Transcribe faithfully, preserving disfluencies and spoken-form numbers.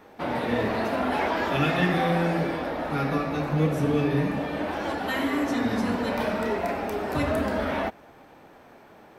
ตอนนั้นนี่คือมาตอนนักรบสุดเลย